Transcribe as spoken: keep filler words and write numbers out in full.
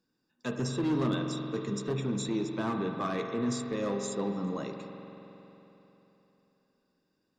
At the city limits, the constituency is bounded by Innisfail Sylvan Lake.